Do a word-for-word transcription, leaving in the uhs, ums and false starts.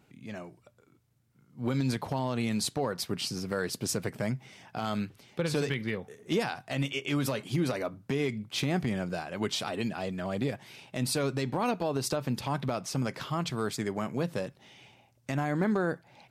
you know, women's equality in sports, which is a very specific thing. Um, but it's so a that, big deal. Yeah. And it, it was like, he was like a big champion of that, which I didn't, I had no idea. And so they brought up all this stuff and talked about some of the controversy that went with it. And I remember,